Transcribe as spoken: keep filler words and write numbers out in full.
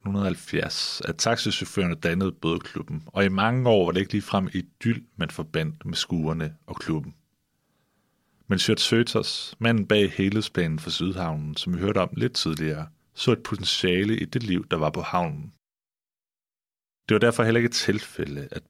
nitten halvfjerds, at taxichaufførerne dannede bådklubben, og i mange år var det ikke ligefrem idyl, man forbandt med skuerne og klubben. Men Sjøt Søters, manden bag helhedsplanen for Sydhavnen, som vi hørte om lidt tidligere, så et potentiale i det liv, der var på havnen. Det var derfor heller ikke et tilfælde, at